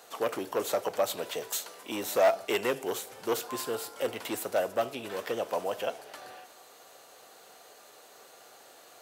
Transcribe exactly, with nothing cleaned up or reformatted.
what we call Sacco personal checks, is uh, enables those business entities that are banking in Kenya Pamoja